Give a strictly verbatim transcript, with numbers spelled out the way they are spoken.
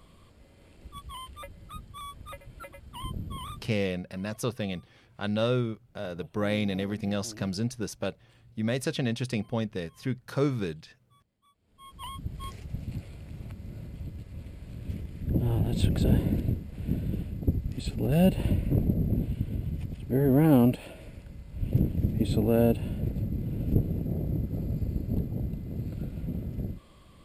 care and, and that sort of thing. And I know uh, the brain and everything else comes into this, but you made such an interesting point there. Through COVID. Oh, that's a piece of lead. It's very round. Piece of lead.